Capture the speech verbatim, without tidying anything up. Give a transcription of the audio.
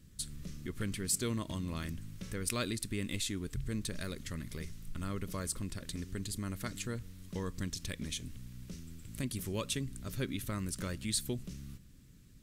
Your printer is still not online. There is likely to be an issue with the printer electronically, and I would advise contacting the printer's manufacturer or a printer technician. Thank you for watching. I hope you found this guide useful.